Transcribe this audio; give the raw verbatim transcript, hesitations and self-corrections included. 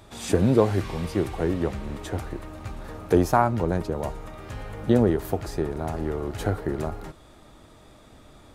選咗血管之後，佢容易出血。第三個咧就係話，因為要輻射啦，要出血啦。